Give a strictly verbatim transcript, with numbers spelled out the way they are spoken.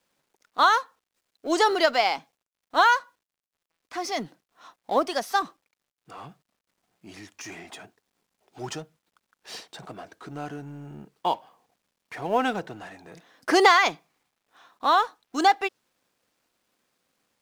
어? 오전 무렵에. 어? 당신 어디 갔어? 나? 일주일 전? 오전? 잠깐만, 그날은 어 병원에 갔던 날인데. 그날 어? 문 앞을